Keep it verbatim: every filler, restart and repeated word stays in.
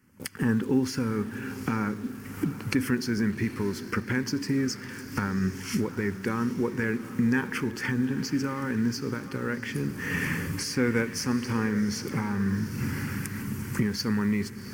and also uh, differences in people's propensities, um, what they've done, what their natural tendencies are in this or that direction, so that sometimes um, you know someone needs